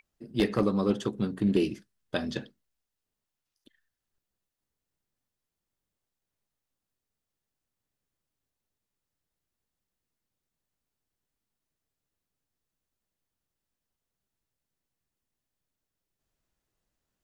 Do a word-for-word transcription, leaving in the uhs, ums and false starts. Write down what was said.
yakalamaları çok mümkün değil bence.